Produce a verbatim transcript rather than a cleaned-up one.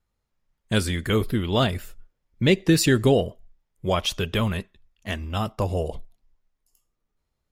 As you go through life, make this your goal: watch the donut and not the hole.